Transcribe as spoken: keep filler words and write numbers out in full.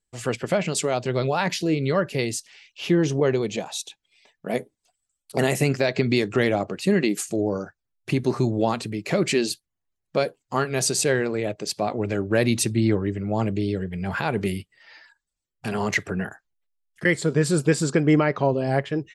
first professionals who are out there going, well, actually, in your case, here's where to adjust, right? And I think that can be a great opportunity for people who want to be coaches, but aren't necessarily at the spot where they're ready to be, or even want to be, or even know how to be an entrepreneur. Great. So this is, this is going to be my call to action.